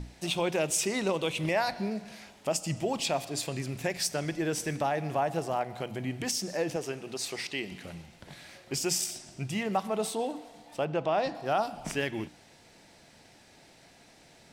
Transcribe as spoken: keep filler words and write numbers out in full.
was ich heute erzähle und euch merken, was die Botschaft ist von diesem Text, damit ihr das den beiden weitersagen könnt, wenn die ein bisschen älter sind und das verstehen können. Ist das ein Deal? Machen wir das so? Seid ihr dabei? Ja? Sehr gut.